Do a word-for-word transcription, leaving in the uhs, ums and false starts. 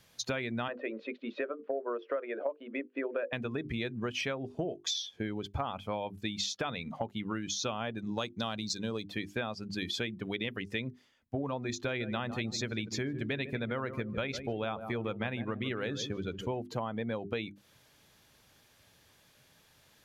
Today in nineteen sixty-seven, former Australian hockey midfielder and Olympian Rochelle Hawkes, who was part of the stunning Hockey Roos side in the late nineties and early two thousands who seemed to win everything. Born on this day in nineteen seventy-two, Dominican-American baseball outfielder Manny Ramirez, who was a twelve-time M L B